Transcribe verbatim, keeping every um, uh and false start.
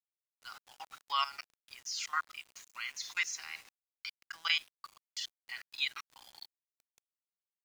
The formula is served in French cuisine, typically cooked and eaten whole.